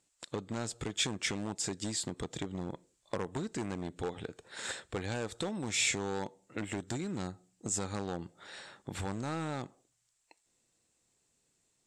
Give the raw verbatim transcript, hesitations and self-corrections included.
одна з причин, чому це дійсно потрібно робити, на мій погляд, полягає в тому, що людина загалом, вона